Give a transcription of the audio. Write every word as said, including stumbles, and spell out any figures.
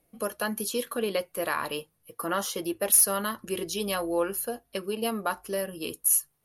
importanti circoli letterari e conosce di persona Virginia Woolf e William Butler Yeats.